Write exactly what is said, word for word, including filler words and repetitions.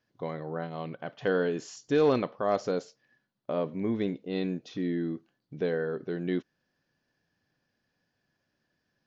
going around. Aptera is still in the process of moving into their their new